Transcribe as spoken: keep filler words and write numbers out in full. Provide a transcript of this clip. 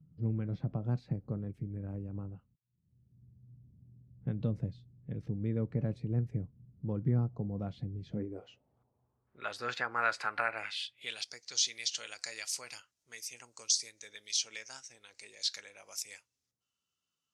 números apagarse con el fin de la llamada. Entonces, el zumbido que era el silencio volvió a acomodarse en mis oídos. Las dos llamadas tan raras y el aspecto siniestro de la calle afuera me hicieron consciente de mi soledad en aquella escalera vacía.